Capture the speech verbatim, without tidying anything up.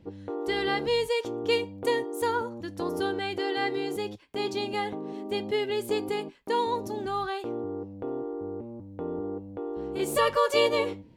De la musique qui te sort de ton sommeil, de la musique, des jingles, des publicités dans ton oreille. Et ça continue,